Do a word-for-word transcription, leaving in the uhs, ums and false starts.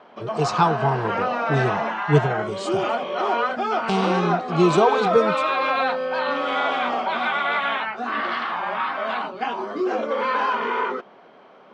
is how vulnerable we are with all this stuff. And there's always been...